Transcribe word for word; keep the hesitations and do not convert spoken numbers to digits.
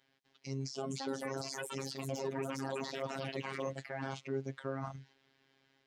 In some circles, it is considered most authentic book after the Quran.